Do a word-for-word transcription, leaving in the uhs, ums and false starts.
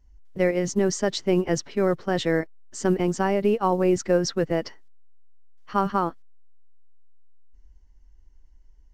There is no such thing as pure pleasure, some anxiety always goes with it. Ha ha.